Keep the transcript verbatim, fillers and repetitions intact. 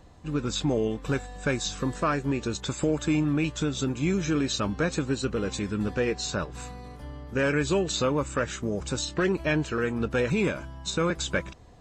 with a small cliff face from five meters to fourteen meters and usually some better visibility than the bay itself. There is also a freshwater spring entering the bay here, so expect